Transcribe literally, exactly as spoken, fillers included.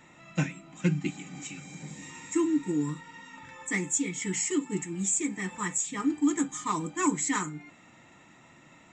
带喷的眼睛。中国在建设社会主义现代化强国的跑道上